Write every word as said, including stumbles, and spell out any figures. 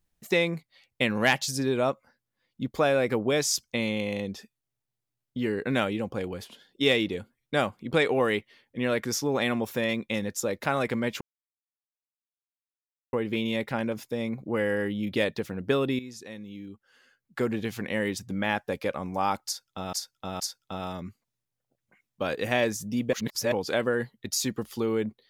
thing and ratcheted it up. You play like a wisp and you're no, you don't play a wisp. Yeah, you do. No, you play Ori and you're like this little animal thing, and it's like kind of like a Metroidvania kind of thing where you get different abilities and you go to different areas of the map that get unlocked. Uh, uh, um, but it has the best controls ever. It's super fluid.